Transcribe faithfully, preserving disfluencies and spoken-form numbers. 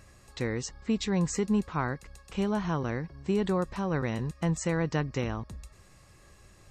featuring Sydney Park, Kayla Heller, Theodore Pellerin, and Sarah Dugdale.